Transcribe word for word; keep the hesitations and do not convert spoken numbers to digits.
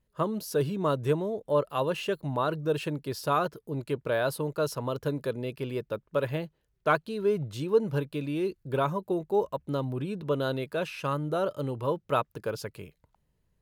हम सही माध्यमों और आवश्यक मार्गदर्शन के साथ उनके प्रयासों का समर्थन करने के लिए तत्पर हैं ताकि वे जीवन भर के लिए ग्राहकों को अपना मुरीद बनाने का शानदार अनुभव प्राप्त कर सकें।